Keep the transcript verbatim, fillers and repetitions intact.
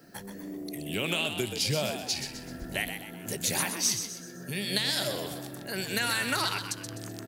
You're not the judge. The, the judge? No. No, I'm not.